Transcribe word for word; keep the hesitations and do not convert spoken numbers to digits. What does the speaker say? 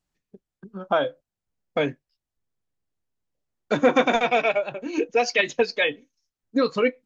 はい。はい。確かに確かに。でもそれ